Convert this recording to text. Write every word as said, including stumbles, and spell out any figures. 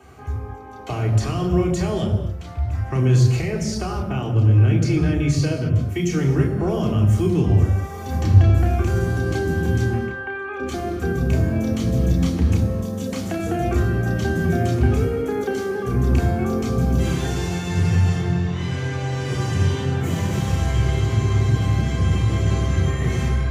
by Tom Rotella from his Can't Stop album in nineteen ninety-seven, featuring Rick Braun on flugelhorn.